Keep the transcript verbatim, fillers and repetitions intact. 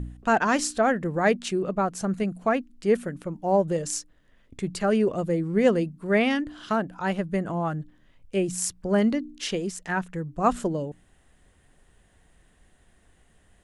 But I started to write you about something quite different from all this, to tell you of a really grand hunt I have been on, a splendid chase after buffalo.